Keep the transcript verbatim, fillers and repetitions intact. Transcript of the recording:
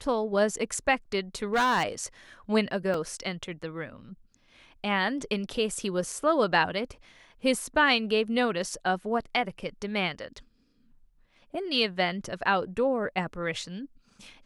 capital was expected to rise when a ghost entered the room. And, in case he was slow about it, his spine gave notice of what etiquette demanded. In the event of outdoor apparition,